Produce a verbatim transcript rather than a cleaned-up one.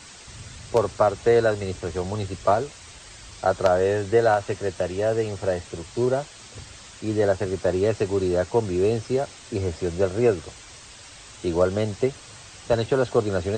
por parte de la administración municipal a través de la Secretaría de Infraestructura y de la Secretaría de Seguridad, Convivencia y Gestión del Riesgo. Igualmente, se han hecho las coordinaciones